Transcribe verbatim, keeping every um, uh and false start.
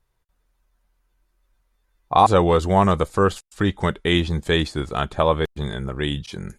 Azza was one of the first frequent Asian faces on television in the region.